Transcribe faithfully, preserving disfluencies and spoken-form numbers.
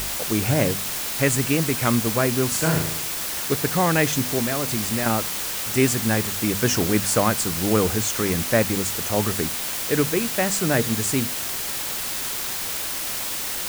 What we have has again become the way we'll stay, with the coronation formalities now designated the official websites of royal history and fabulous photography. It'll be fascinating to see